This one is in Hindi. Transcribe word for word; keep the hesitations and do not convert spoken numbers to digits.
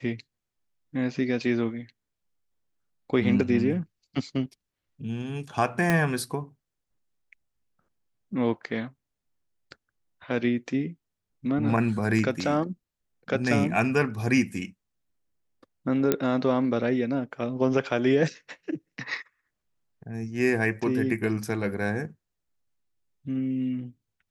ठीक। ऐसी क्या चीज होगी? कोई हिंट दीजिए। हम्म हम्म, खाते हैं हम इसको। ओके। हरी थी मन। मन भरी थी। कच्चा आम। कच्चा नहीं, आम। अंदर भरी थी। अंदर, हाँ तो आम भरा ही है ना, खा, कौन सा खाली है? ये ठीक। हाइपोथेटिकल सा लग रहा है। हम्म।